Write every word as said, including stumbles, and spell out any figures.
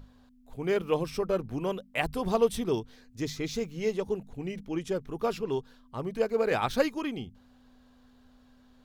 খুনের রহস্যটার বুনন এত ভালো ছিল যে শেষে গিয়ে যখন খুনির পরিচয় প্রকাশ হল, আমি তো একেবারে আশাই করিনি!